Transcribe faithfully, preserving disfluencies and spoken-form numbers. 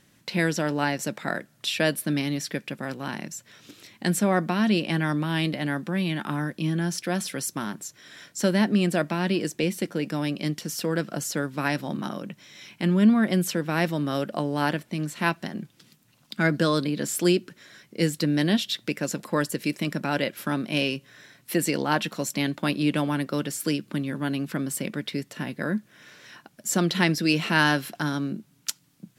tears our lives apart, shreds the manuscript of our lives. And so our body and our mind and our brain are in a stress response. So that means our body is basically going into sort of a survival mode. And when we're in survival mode, a lot of things happen. Our ability to sleep is diminished because, of course, if you think about it from a physiological standpoint, you don't want to go to sleep when you're running from a saber-toothed tiger. Sometimes we have um,